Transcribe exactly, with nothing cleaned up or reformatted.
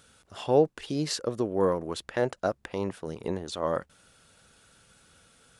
The whole peace of the world was pent up painfully in his heart.